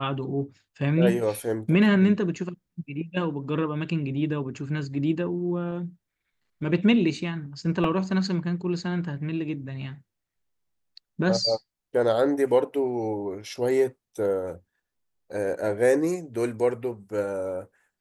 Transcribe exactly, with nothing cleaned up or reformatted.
بعده، فاهمني؟ ايوه فهمتك منها ان فهمت. انت بتشوف اماكن جديده وبتجرب اماكن جديده وبتشوف ناس جديده وما بتملش يعني. بس انت لو رحت نفس المكان كل سنه انت هتمل جدا يعني. آه، بس كان عندي برضو شوية آه، آه، أغاني دول برضو